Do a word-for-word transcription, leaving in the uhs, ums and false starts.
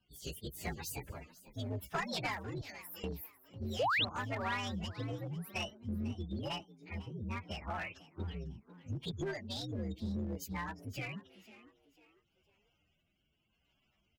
It's just it's so much simpler. I mean, what's funny about Weaselist is the actual underlying mechanisms that you can do that are not that hard. You can do it manually if you use knobs to turn.